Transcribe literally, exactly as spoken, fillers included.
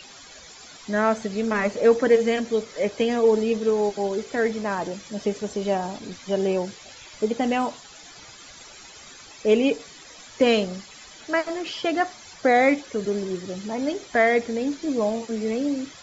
Nossa, demais. Eu, por exemplo, tenho o livro Extraordinário. Não sei se você já, já leu. Ele também é um... Ele tem, mas não chega perto do livro. Mas nem perto, nem de longe, nem...